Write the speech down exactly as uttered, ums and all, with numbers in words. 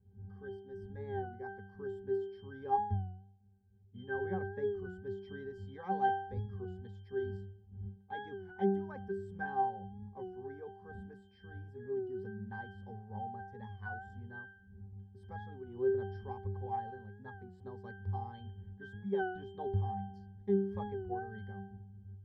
Christmas, man. We got the Christmas tree up. You know, we got a fake Christmas tree this year. I like fake Christmas trees. I do. I do like the smell of real Christmas trees. It really gives a nice aroma to the house, you know? Especially when you live in a tropical island, like nothing smells like pine. There's, yeah, there's no pines in fucking Puerto Rico.